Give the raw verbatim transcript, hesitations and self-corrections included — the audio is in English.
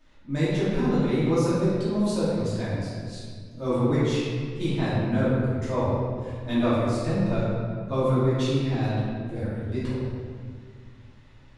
Major Pallaby was a victim of circumstances over which he had no control, and of his temper over which he had very little.